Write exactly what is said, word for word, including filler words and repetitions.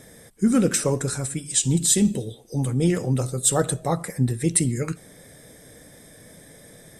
Huwelijksfotografie is niet simpel, onder meer omdat het zwarte pak en de witte jurk